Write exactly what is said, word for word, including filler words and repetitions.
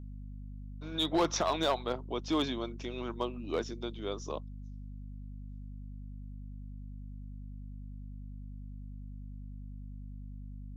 你给我讲讲呗，我就喜欢听什么恶心的角色。